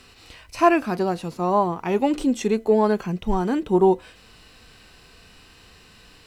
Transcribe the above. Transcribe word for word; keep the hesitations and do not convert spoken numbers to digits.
차를 가져가셔서 알곤킨 주립공원을 관통하는 도로